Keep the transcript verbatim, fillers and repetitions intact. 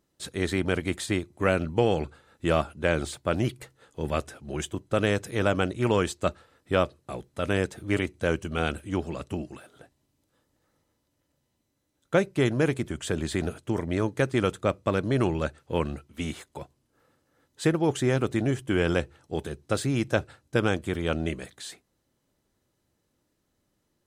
Esimerkiksi Grand Ball ja Dance Panique ovat muistuttaneet elämän iloista ja auttaneet virittäytymään juhlatuulelle. Kaikkein merkityksellisin Turmion kätilöt-kappale minulle on Vihko. Sen vuoksi ehdotin yhtyeelle otetta siitä tämän kirjan nimeksi.